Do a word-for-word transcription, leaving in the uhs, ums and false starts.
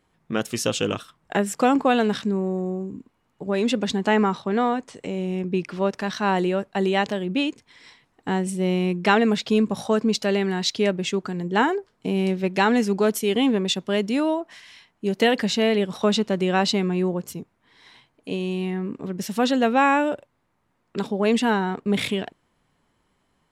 מהתפיסה שלך? אז קודם כל אנחנו רואים שבשנתיים האחרונות, בעקבות ככה עליית הריבית, אז גם למשקיעים פחות משתלם להשקיע בשוק הנדל"ן, וגם לזוגות צעירים ומשפרי דיור, יותר קשה לרכוש את הדירה שהם היו רוצים. אבל בסופו של דבר, אנחנו רואים שהמחיר,